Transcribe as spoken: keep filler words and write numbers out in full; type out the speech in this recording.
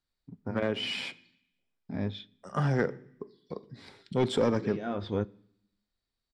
ماشي. ماشي. قول سؤالك يلا. ايه اه سؤال.